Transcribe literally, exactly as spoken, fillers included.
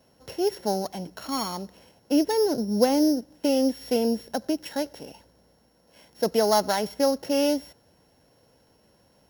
peaceful and calm even when things seem a bit tricky. So, beloved Ricefield kids,